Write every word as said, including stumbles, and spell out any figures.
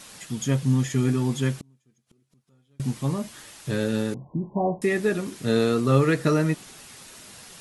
bulacak mı, şöyle olacak mı, çocukları kurtaracak mı falan. Ee, bir tavsiye ederim. Ee, Laura Calamity